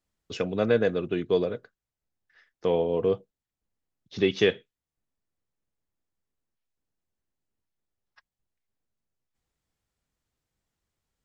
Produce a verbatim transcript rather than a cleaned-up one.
çalışıyorum. Buna ne denir duygu olarak? Doğru. ikide iki.